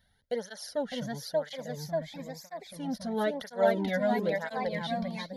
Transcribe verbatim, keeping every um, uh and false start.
It is a social sort of thing. Seems to like to grow near human habitation.